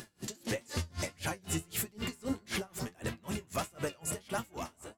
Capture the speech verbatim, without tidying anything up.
Bett. Entscheiden Sie sich für den gesunden Schlaf mit einem neuen Wasserbell aus der Schlafoase.